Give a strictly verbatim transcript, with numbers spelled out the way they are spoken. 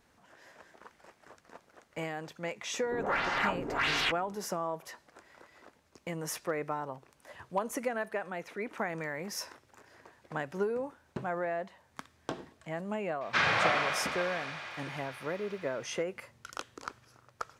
and make sure that the paint is well dissolved in the spray bottle. Once again, I've got my three primaries, my blue, my red, and my yellow, which I will stir in and have ready to go. Shake,